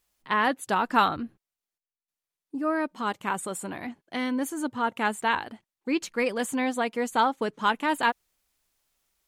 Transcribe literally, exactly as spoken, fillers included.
ads dot com. You're a podcast listener, and this is a podcast ad. Reach great listeners like yourself with podcast ad.